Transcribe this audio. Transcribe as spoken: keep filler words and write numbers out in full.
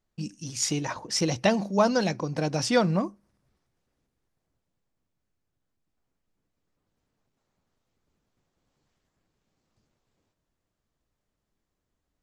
Y, y se la, se la están jugando en la contratación, ¿no?